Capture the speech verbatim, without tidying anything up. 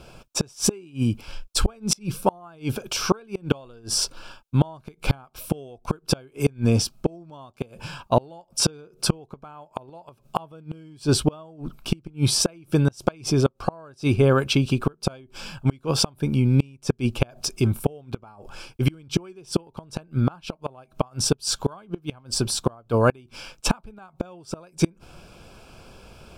to see twenty-five trillion dollars market cap for crypto in this bull market. A lot to talk about, a lot of other news as well. Keeping you safe in the space is a priority here at Cheeky Crypto, and we've got something you need to be kept informed about. If you enjoy this sort of content, mash up the like button, subscribe if you haven't subscribed already, tapping that bell, selecting